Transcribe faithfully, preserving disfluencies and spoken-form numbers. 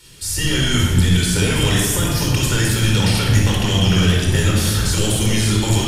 C E E des Deux-Sèvres, les cinq photos sélectionnées dans chaque département de Nouvelle-Aquitaine seront soumises au vote